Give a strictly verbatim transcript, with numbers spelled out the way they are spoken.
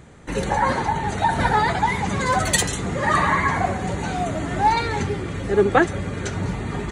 Meron pa?